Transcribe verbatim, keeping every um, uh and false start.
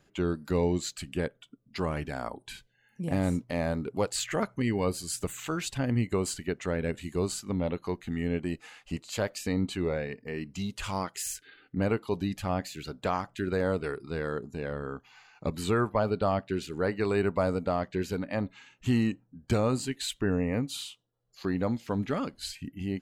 goes to get dried out. Yes. And and what struck me was is the first time he goes to get dried out, he goes to the medical community. He checks into a, a detox, medical detox. There's a doctor there. They're they're they're observed by the doctors, they're regulated by the doctors, and and he does experience freedom from drugs. He, he